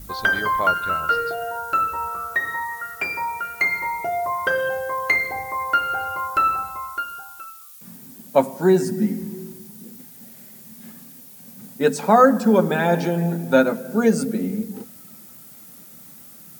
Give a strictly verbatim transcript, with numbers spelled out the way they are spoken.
Listen to your podcasts. A frisbee. It's hard to imagine that a frisbee